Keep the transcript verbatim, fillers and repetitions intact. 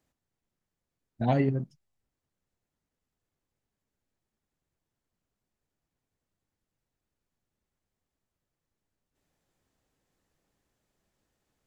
تعيط.